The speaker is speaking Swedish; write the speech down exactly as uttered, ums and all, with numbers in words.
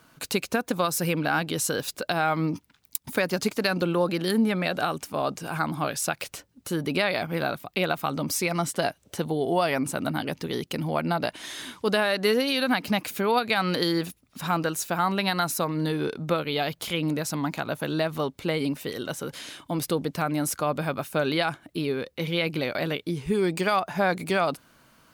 tyckte att det var så himla aggressivt. Um, för att jag tyckte det ändå låg i linje med allt vad han har sagt tidigare, i alla fall, i alla fall de senaste två åren sedan den här retoriken hårdnade. Och det, här, det är ju den här knäckfrågan i handelsförhandlingarna som nu börjar kring det som man kallar för level playing field. Alltså om Storbritannien ska behöva följa E U-regler eller i hur gra- hög grad